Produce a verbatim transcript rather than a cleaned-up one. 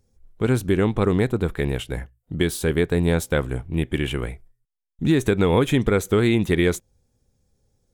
Разберем пару методов, конечно. Без совета не оставлю, не переживай. Есть одно очень простое и интересное.